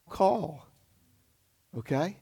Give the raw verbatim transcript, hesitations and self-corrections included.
call. Okay?